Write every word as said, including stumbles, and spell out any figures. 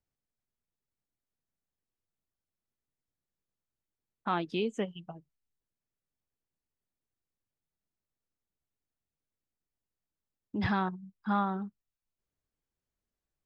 हाँ, ये सही बात। हाँ हाँ।